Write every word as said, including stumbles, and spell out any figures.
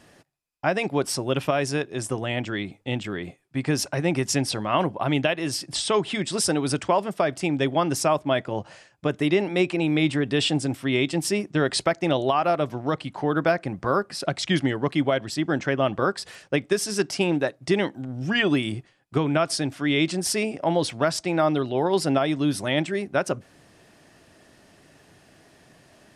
I think what solidifies it is the Landry injury, because I think it's insurmountable. I mean, that is so huge. Listen, it was a twelve and five team. They won the South, Michael, but they didn't make any major additions in free agency. They're expecting a lot out of a rookie quarterback in Burks, excuse me, a rookie wide receiver in Treylon Burks. Like, this is a team that didn't really go nuts in free agency, almost resting on their laurels, and now you lose Landry. That's a